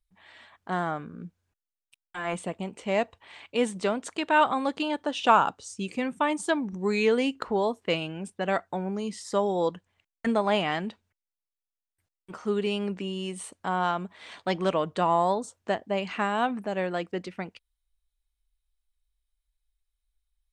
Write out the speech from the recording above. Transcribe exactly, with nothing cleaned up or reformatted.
Um, my second tip is don't skip out on looking at the shops. You can find some really cool things that are only sold in the land, including these um like little dolls that they have that are like the different